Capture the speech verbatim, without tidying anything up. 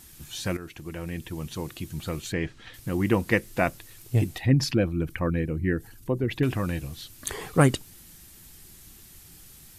cellars to go down into and so to keep themselves safe. Now, we don't get that yeah. intense level of tornado here, but they're still tornadoes. Right.